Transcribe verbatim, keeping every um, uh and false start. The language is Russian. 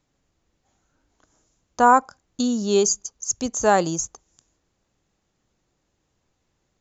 так и есть специалист